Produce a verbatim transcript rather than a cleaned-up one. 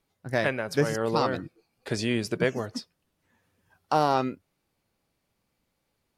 Okay. And that's this why you're a lawyer, because you use the big words. Um,